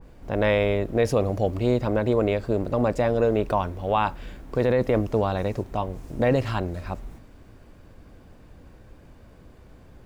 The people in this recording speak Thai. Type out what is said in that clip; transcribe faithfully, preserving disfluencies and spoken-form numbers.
แต่ในในส่วนของผมที่ทำหน้าที่วันนี้ก็คือต้องมาแจ้งเรื่องนี้ก่อนเพราะว่าเพื่อจะได้เตรียมตัวอะไรได้ถูกต้องได้ได้ทันนะครับ